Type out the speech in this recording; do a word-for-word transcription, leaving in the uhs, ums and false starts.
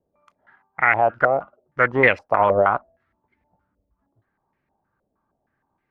I had got the gist all right.